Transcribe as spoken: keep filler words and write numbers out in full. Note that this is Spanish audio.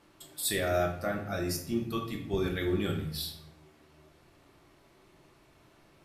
se adaptan a distinto tipo de reuniones.